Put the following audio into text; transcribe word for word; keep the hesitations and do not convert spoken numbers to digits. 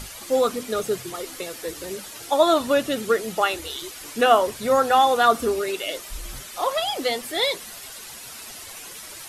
full of Hypnosis Life fanfiction, all of which is written by me. No, you're not allowed to read it. Oh hey, Vincent!